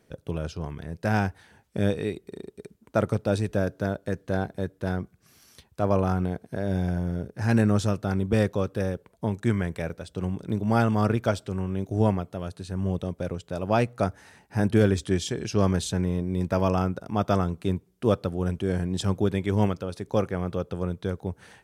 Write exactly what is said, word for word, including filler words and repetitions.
tulee Suomeen. Tämä tarkoittaa sitä, että, että, että tavallaan äh, hänen osaltaan niin B K T on kymmenkertaistunut. Niin kuin maailma on rikastunut niin kuin huomattavasti sen muuton perusteella. Vaikka hän työllistyisi Suomessa, niin, niin tavallaan matalankin tuottavuuden työhön, niin se on kuitenkin huomattavasti korkeamman tuottavuuden työ kuin